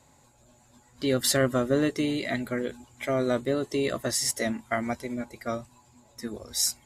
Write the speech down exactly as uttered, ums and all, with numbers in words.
The observability and controllability of a system are mathematical duals.